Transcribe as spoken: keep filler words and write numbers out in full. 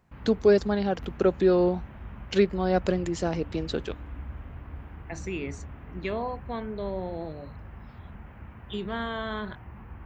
tú puedes manejar tu propio ritmo de aprendizaje, pienso yo. Así es. Yo cuando iba